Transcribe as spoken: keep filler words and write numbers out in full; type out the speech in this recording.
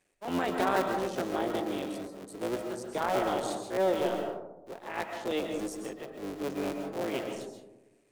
Oh my god, this just reminded me of something. So there was this guy in Australia who actually existed, who was notorious